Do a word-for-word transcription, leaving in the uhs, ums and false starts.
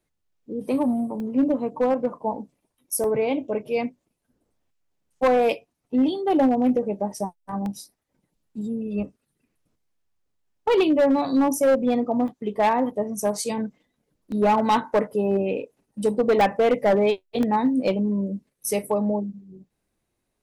y tengo un- lindos recuerdos con, sobre él porque fue lindo los momentos que pasamos y fue lindo, no, no sé bien cómo explicar esta sensación y aún más porque yo tuve la perca de él, ¿no? Él se fue muy,